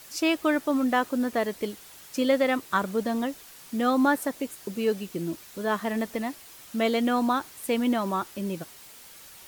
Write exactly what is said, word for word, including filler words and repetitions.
ആശയക്കുഴപ്പമുണ്ടാക്കുന്ന തരത്തിൽ ചിലതരം അർബുദങ്ങൾ നോമ സഫിക്സ് ഉപയോഗിക്കുന്നു, ഉദാഹരണത്തിന് മെലനോമ, സെമിനോമ എന്നിവ.